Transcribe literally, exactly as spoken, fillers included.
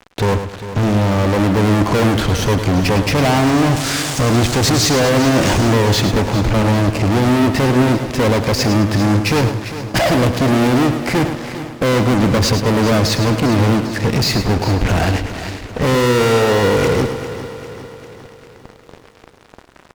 lo libero incontro so che già ce l'hanno a disposizione, lo si può comprare anche via internet alla casa editrice, la Kineric, e quindi basta collegarsi alla Kineric e si può comprare. E